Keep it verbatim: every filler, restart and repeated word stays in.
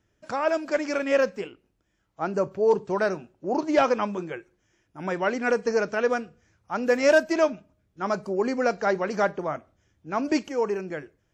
காலம் கணிகிற நேரத்தில் அந்த போர் தொடரும். உறுதியாக நம்புங்கள். நம்மை வழிநடத்துகிற தலைவன் அந்த நேரத்திலும் நமக்கு ஒளிவிளக்காய் வழிகாட்டுவான். நம்பிக்கையோடு இருங்கள்.